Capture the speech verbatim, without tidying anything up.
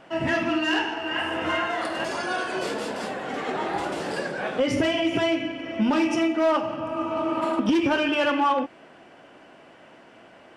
यस्तै यस्तै मैचेङको गीतहरू लिएर म